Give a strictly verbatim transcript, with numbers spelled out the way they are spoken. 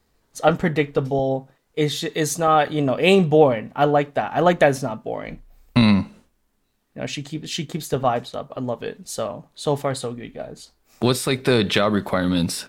It's unpredictable. It's it's not, you know, it ain't boring. I like that. I like that it's not boring. Mm. You know, she keeps she keeps the vibes up. I love it. So so far so good, guys. What's like the job requirements?